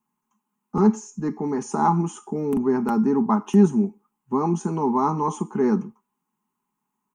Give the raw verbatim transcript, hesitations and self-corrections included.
Antes de começarmos com o verdadeiro batismo, vamos renovar nosso credo.